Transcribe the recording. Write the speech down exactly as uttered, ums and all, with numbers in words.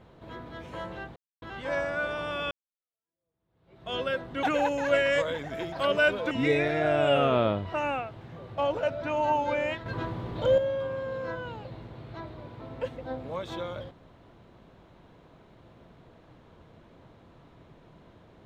Yeah. Oh, let's do it. Oh, let's do it. Yeah. Huh. Oh, let's do it. One shot.